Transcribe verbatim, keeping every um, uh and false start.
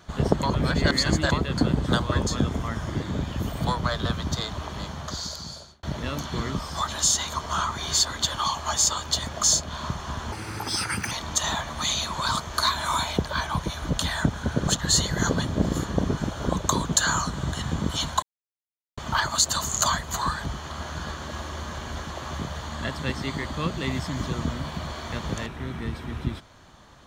Chef step number two for my levitate mix. Yeah, of course. For the sake of my research and all my subjects, and then we will graduate. I don't even care. Who's gonna see Roman? We'll go down in, in I will still fight for it. That's my secret quote, ladies and gentlemen. Got the right road, guys.